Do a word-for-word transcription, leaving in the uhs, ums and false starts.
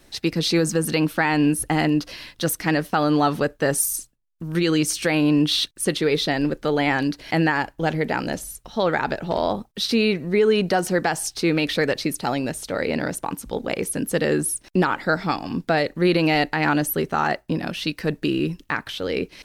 because she was visiting friends and just kind of fell in love with this really strange situation with the land. And that led her down this whole rabbit hole. She really does her best to make sure that she's telling this story in a responsible way, since it is not her home. But reading it, I honestly thought, you know, she could be actually